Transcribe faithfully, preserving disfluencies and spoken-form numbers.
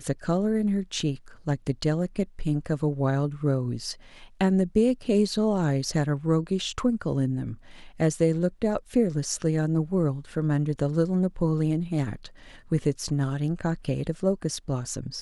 the color in her cheek like the delicate pink of a wild rose, and the big hazel eyes had a roguish twinkle in them as they looked out fearlessly on the world from under the little Napoleon hat with its nodding cockade of locust blossoms.